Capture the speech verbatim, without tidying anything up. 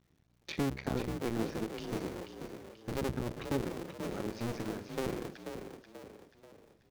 two kind of things that key. I didn't have a clue. I was using my fear.